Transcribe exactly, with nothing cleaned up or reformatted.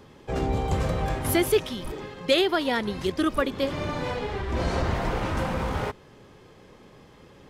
శశికి Devayani ఎదురుపడితే